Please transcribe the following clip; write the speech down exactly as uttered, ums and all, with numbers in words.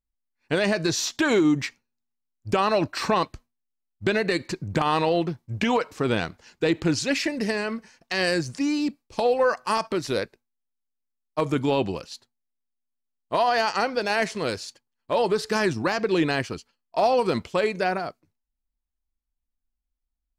And they had the stooge, Donald Trump, Benedict Donald, do it for them. They positioned him as the polar opposite of the globalist. Oh, yeah, I'm the nationalist. Oh, this guy's rabidly nationalist. All of them played that up.